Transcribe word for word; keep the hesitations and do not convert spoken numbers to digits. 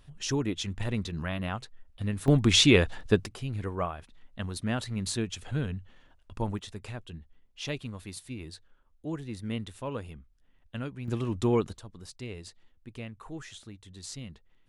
Shoreditch and Paddington ran out and informed Bashir that the king had arrived and was mounting in search of Herne, upon which the captain, shaking off his fears, ordered his men to follow him, and opening the little door at the top of the stairs, began cautiously to descend,